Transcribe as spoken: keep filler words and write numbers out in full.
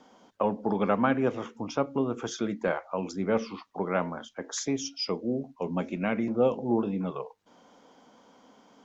El programari és responsable de facilitar als diversos programes accés segur al maquinari de l'ordinador.